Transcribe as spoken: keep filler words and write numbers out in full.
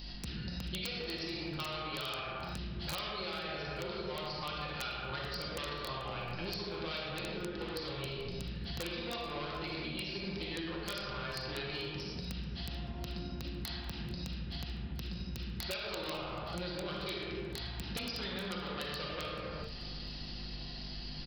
You get to see Power B I. Power B I is a built-in-box content app for Microsoft Project Online, and this will provide many of the reports you'll need. But if you want more, they can be easily configured or customized to your needs. That was a lot, and there's more too. Things to remember from Microsoft Project.